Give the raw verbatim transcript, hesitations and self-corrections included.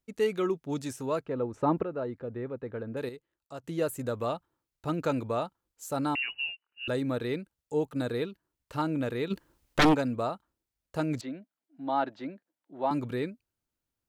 ಮೀತೈಗಳು ಪೂಜಿಸುವ ಕೆಲವು ಸಾಂಪ್ರದಾಯಿಕ ದೇವತೆಗಳೆಂದರೆ ಅತಿಯಾ ಸಿದಬಾ, ಪಖಂಗ್ಬಾ, ಸನಾಮ್, ಲೈಮರೇನ್, ಓಕ್ನರೇಲ್, ಥಾಂಗ್ನರೇಲ್, ಪಂಗನ್ಬಾ, ಥಂಗ್ಜಿಂಗ್, ಮಾರ್ಜಿಂಗ್, ವಾಂಗ್ಬ್ರೇನ್